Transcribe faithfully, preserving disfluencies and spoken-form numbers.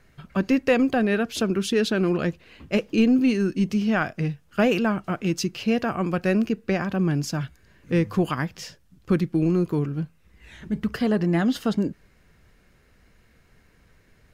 Og det er dem, der netop, som du siger, Søren Ulrik, er indviet i de her øh, regler og etiketter om, hvordan gebærder man sig øh, korrekt på de bonede gulve. Men du kalder det nærmest for sådan